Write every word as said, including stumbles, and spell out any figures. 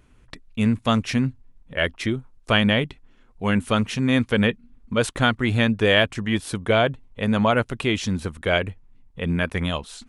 in function actu, finite, or in function infinite, must comprehend the attributes of God and the modifications of God, and nothing else.